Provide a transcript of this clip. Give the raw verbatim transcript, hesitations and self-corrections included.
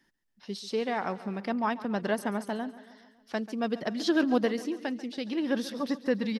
في الشارع أو في مكان معيّن في مدرسة مثلًا، فأنتِ ما بتقابليش غير مُدرّسين، فأنتِ مش هييجي لِك غير شغل التدريس.